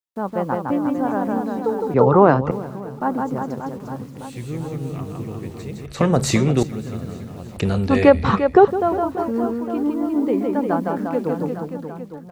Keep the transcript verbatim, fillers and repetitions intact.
맨 앞에 있는 사람이 또 열어야 돼. 빠지지 않아. 지금은 안 그러겠지? 설마 지금도 그렇긴 한데 그게 바뀌었다고 듣긴 했는데 일단 나는 그게 너무